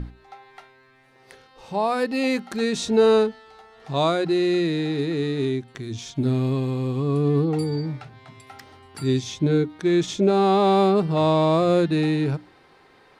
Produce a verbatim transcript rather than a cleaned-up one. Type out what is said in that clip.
Hare Krishna, Hare Krishna, Krishna Krishna, Hare Hare.